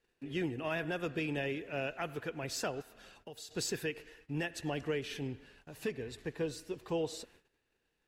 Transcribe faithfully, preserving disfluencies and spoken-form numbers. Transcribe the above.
Union. I have never been an uh, advocate myself of specific net migration uh, figures because, of course,